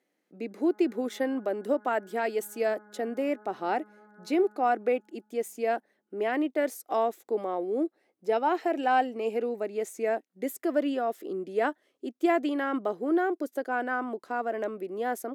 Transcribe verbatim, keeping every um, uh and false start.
बिभूतिभूषण बन्द्योपाध्यायस्य चन्देर् पहाड़, gym Corbett इत्यस्य man-eaters of Kumaon, Jawaharlal Nehru वर्यस्य डिस्कवरी आफ् इण्डिया इत्यादीनां बहूनां पुस्तकानां मुखावरणं विन्यासं